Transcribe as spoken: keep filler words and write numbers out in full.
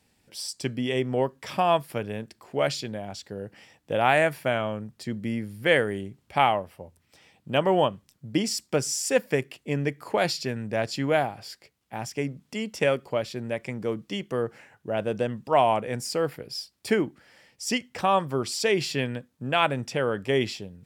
to be a more confident question asker that I have found to be very powerful. Number one, be specific in the question that you ask. Ask a detailed question that can go deeper rather than broad and surface. Two, seek conversation, not interrogation.